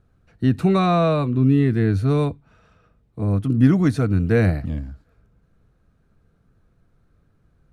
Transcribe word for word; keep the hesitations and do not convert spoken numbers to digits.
이 통합 논의에 대해서 어, 좀 미루고 있었는데 예.